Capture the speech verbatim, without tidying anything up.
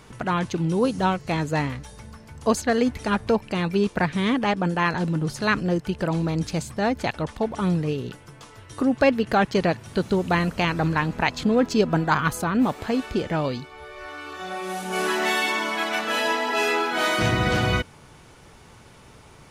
ផ្ដល់ជំនួយដល់កាហ្សាអូស្ត្រាលីថ្កោលទោសការវាយប្រហារដែលបណ្ដាលឲ្យមនុស្សស្លាប់នៅទីក្រុង Manchester ចក្រភពអង់គ្លេសគ្រូពេទ្យវិកលចរិតទទួលបានការដំឡើងប្រាក់ឈ្នួលជាបណ្ដោះអាសន្ន ยี่สิบเปอร์เซ็นต์ ។